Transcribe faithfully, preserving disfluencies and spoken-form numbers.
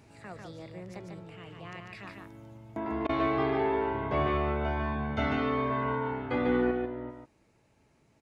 ข่าวดีเรื่องการมีทายาทค่ะ